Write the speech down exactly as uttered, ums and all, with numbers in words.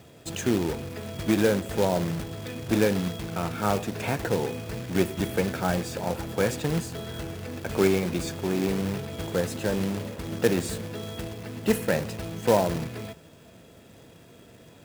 It's true. We learn from we learn uh, how to tackle with different kinds of questions, agreeing, disagreeing question that is different from